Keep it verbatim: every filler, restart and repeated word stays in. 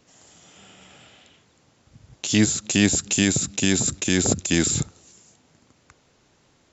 кис кис кис кис кис кис